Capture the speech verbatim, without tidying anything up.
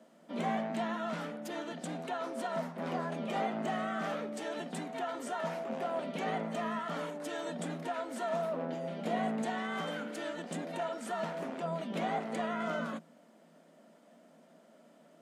Get down till the truth comes up. Gotta get down till the truth comes up. We're gonna get down till the truth comes up. Get down till the truth comes up. We're gonna get down.